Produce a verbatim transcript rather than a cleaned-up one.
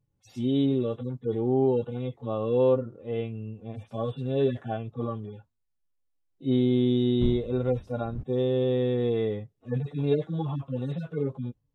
Sí, otra en Perú, otra en Ecuador, en, en Estados Unidos y acá en Colombia. Y el restaurante es de comida como japonesa, pero con